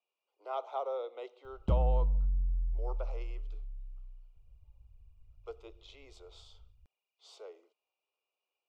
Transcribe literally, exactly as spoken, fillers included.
not how to make your dog more behaved, but that Jesus saved.